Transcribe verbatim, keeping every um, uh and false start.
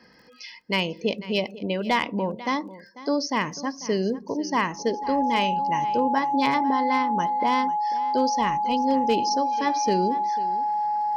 Này Thiện Hiện, nếu Đại Bồ Tát tu xả sắc xứ, cũng xả sự tu này là tu Bát Nhã Ba La Mật Đa, tu xả thanh hương vị xúc pháp xứ,